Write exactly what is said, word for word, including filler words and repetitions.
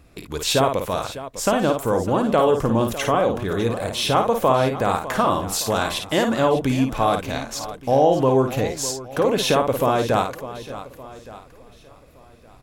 with Shopify. Sign up for a one dollar per month trial period at shopify.com slash MLB podcast. All lowercase. Go to Shopify dot com.